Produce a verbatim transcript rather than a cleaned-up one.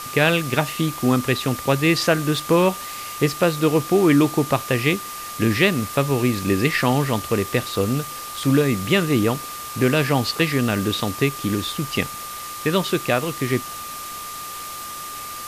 graphique ou impression trois D, salle de sport, espace de repos et locaux partagés, le GEM favorise les échanges entre les personnes sous l'œil bienveillant de l'Agence régionale de santé qui le soutient. C'est dans ce cadre que j'ai